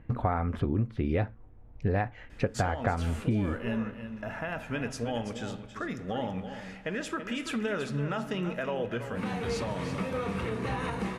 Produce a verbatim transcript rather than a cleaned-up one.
ความสูญเสียและชะตากรรมที่ a half minutes long, which is pretty long, and this repeats from there. There's nothing at all different in the song.